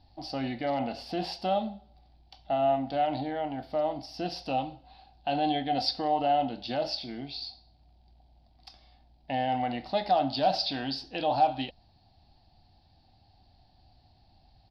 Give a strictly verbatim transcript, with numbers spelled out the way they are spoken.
So you go into System, um, down here on your phone, System, and then you're going to scroll down to Gestures. And when you click on Gestures, it'll have the